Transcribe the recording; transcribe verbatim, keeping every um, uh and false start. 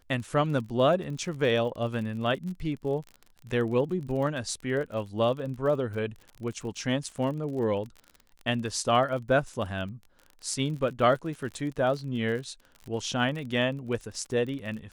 And from the blood and travail of an enlightened people there will be born a spirit of love and brotherhood which will transform the world, and the star of Bethlehem, seen but darkly for two thousand years, will shine again with a steady and